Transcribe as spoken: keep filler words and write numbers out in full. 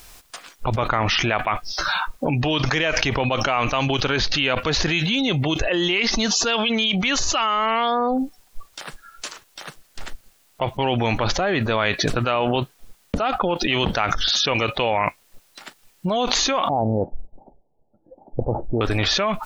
по бокам шляпа. Будут грядки по бокам, там будут расти, а посередине будет лестница в небеса. Попробуем поставить, давайте. Тогда вот так вот и вот так. Все готово. Ну вот все. А, нет. Это не все.